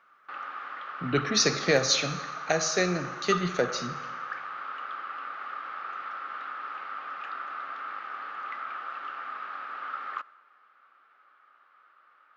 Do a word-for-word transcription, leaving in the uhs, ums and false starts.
Depuis sa création, Hassen Khelifati